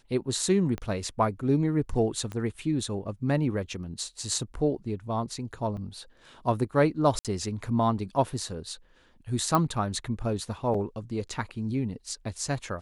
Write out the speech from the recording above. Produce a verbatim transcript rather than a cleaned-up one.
It was soon replaced by gloomy reports of the refusal of many regiments to support the advancing columns, of the great losses in commanding officers, who sometimes composed the whole of the attacking units, et cetera.